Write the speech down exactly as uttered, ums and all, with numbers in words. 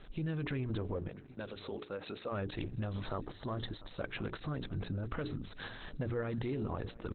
He never dreamed of women, never sought their society, never felt the slightest sexual excitement in their presence, never idealized them,